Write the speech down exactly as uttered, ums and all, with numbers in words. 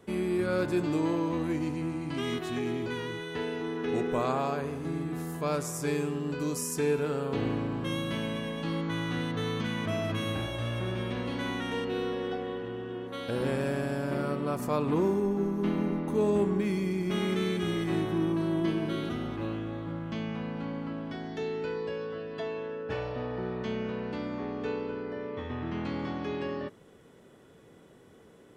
Dia de noite, o pai fazendo serão. Ela falou comigo,